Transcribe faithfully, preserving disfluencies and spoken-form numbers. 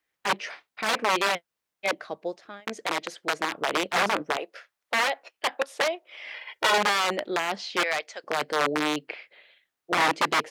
I tried reading it a couple times, and I just was not ready. I wasn't ripe for it, I would say. And then last year, I took, like, a week, went to big